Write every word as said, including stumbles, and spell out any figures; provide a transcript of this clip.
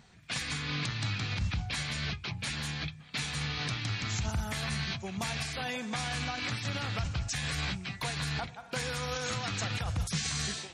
People might say my life is in a rut. I'm quite happy with what I got.